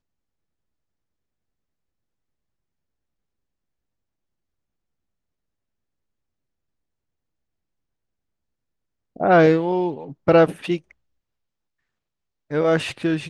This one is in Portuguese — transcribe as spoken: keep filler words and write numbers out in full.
Ah, eu para fi... eu acho que hoje